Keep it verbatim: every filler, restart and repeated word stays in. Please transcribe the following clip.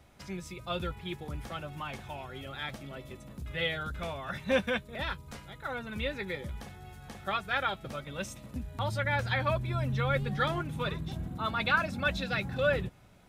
to see other people in front of my car, you know, acting like it's their car. Yeah, that car was in a music video. Cross that off the bucket list. Also guys, I hope you enjoyed the drone footage. Um, I got as much as I could